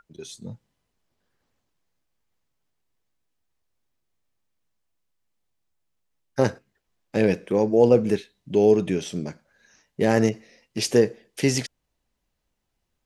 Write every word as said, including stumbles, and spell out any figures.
diyorsun. Heh, evet, o o olabilir. Doğru diyorsun bak. Yani işte fizik